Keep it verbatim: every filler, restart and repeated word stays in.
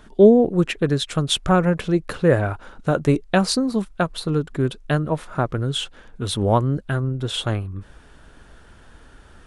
or which it is transparently clear that the essence of absolute good and of happiness is one and the same.